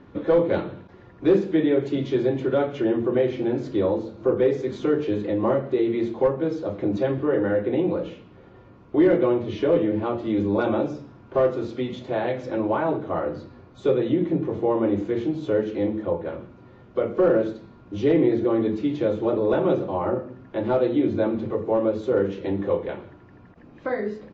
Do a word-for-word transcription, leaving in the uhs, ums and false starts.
CodeCount. This video teaches introductory information and skills for basic searches in Mark Davies' corpus of contemporary American English. We are going to show you how to use lemmas, parts of speech tags, and wildcards so that you can perform an efficient search in CodeCount. But first, Jamie is going to teach us what lemmas are and how to use them to perform a search in CodeCount. First,